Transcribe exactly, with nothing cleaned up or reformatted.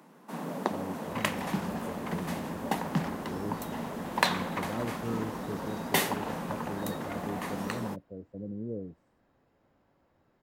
For so many years.